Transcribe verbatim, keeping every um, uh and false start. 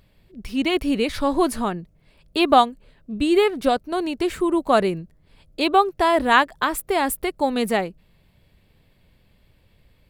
ধীরে ধীরে সহজ হন এবং বীরের যত্ন নিতে শুরু করেন এবং তার রাগ আস্তে আস্তে কমে যায়।